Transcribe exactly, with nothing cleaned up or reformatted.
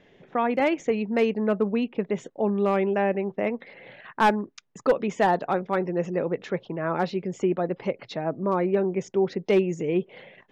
Friday, so you've made another week of this online learning thing. Um, it's got to be said, I'm finding this a little bit tricky now. As you can see by the picture, my youngest daughter Daisy